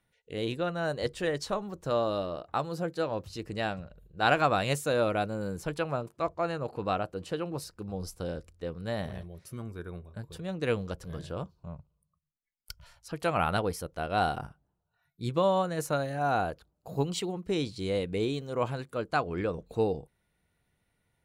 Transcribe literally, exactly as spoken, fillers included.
예, 이거는 애초에 처음부터 아무 설정 없이 그냥 나라가 망했어요 라는 설정만 떡 꺼내놓고 말았던 최종 보스급 몬스터였기 때문에 네, 뭐 투명 드래곤 같은 투명 드래곤 같은 네. 거죠. 어. 설정을 안 하고 있었다가 이번에서야 공식 홈페이지에 메인으로 할 걸 딱 올려놓고